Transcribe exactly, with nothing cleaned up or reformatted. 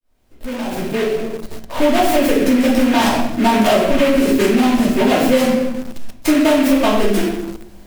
Thương mại dịch vụ. Khu đất xây dựng trung tâm thương mại nằm ở khu đô thị phía nam thành phố Hải Dương. Trung tâm sẽ có kiến trúc